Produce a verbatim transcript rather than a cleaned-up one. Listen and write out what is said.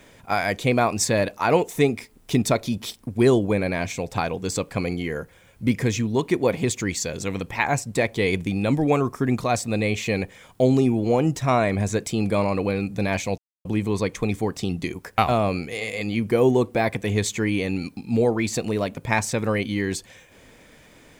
I came out and said, I don't think Kentucky will win a national title this upcoming year, because you look at what history says. Over the past decade, the number one recruiting class in the nation, only one time has that team gone on to win the national title. I believe it was like twenty fourteen Duke. Oh. Um, and you go look back at the history, and more recently, like the past seven or eight years,